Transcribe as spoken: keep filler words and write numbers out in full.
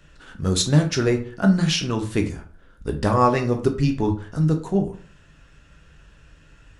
Most naturally, a national figure, the darling of the people and the court.